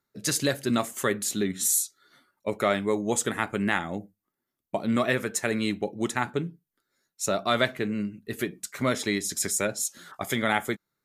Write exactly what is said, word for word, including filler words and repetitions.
just left enough threads loose of going, well, what's going to happen now, but not ever telling you what would happen. So I reckon if it commercially is a success, I think on average